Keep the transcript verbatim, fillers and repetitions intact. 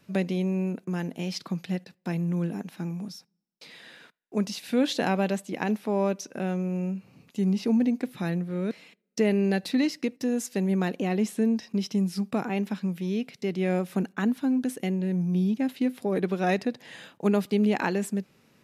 bei denen man echt komplett bei Null anfangen muss. Und ich fürchte aber, dass die Antwort ähm, dir nicht unbedingt gefallen wird. Denn natürlich gibt es, wenn wir mal ehrlich sind, nicht den super einfachen Weg, der dir von Anfang bis Ende mega viel Freude bereitet und auf dem dir alles mit